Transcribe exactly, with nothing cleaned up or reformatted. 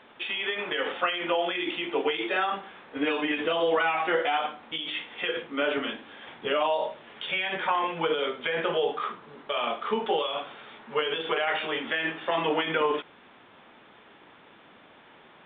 sheathing. They're framed only to keep the weight down, and there'll be a double rafter at each hip measurement. They all can come with a ventable uh, cupola, where this would actually vent from the window